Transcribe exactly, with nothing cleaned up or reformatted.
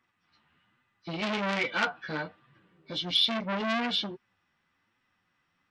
The Hemingway Up Cup has received numerous awards.